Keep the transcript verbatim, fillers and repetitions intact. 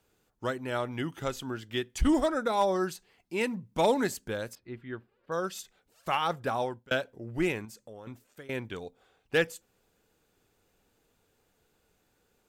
Right now, new customers get two hundred dollars in bonus bets if your first five dollar bet wins on FanDuel. That's